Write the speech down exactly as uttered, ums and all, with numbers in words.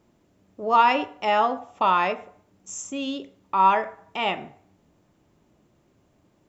Y L five C R M.